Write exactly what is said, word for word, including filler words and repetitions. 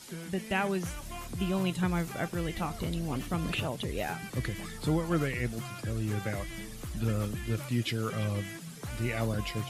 but that was the only time I've, I've really talked to anyone from the shelter, yeah. Okay, so what were they able to tell you about the the future of the Allied Church